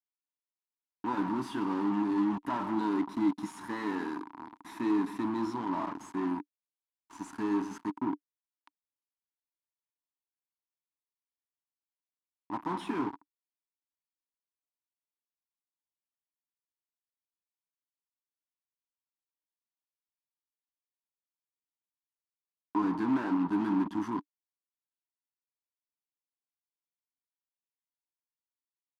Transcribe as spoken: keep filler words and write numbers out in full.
Ouais, bien sûr, une, une table qui, qui serait euh, fait, fait maison, là, c'est, ce serait, ce serait cool. La peinture, ouais, de même, de même, mais toujours.